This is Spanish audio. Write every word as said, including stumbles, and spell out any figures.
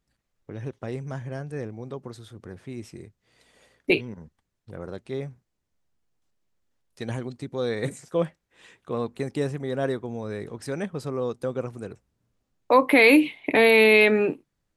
¿Cuál es el país más grande del mundo por su superficie? Sí. Mm, la verdad que tienes algún tipo de... ¿Cómo es? Como, ¿quién quiere ser millonario? ¿Como de opciones o solo tengo que responder? Ok. em,